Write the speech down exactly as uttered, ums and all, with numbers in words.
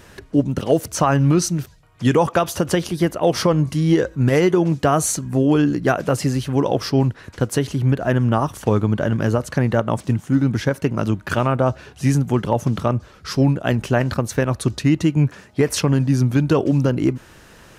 obendrauf zahlen müssen. Jedoch gab es tatsächlich jetzt auch schon die Meldung, dass wohl, ja, dass sie sich wohl auch schon tatsächlich mit einem Nachfolger, mit einem Ersatzkandidaten auf den Flügeln beschäftigen. Also Granada, sie sind wohl drauf und dran, schon einen kleinen Transfer noch zu tätigen, jetzt schon in diesem Winter, um dann eben